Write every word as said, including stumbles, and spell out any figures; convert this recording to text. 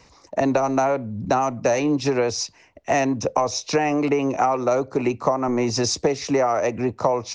and are now, now dangerous and are strangling our local economies, especially our agriculture.